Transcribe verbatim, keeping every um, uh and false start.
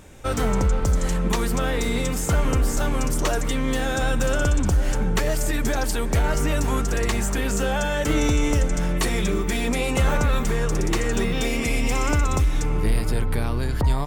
Будь моим самым-самым сладким ядом. Без тебя все гаснет, будто искры зари. Ты люби меня, как белые лилии. Ветер колыхнет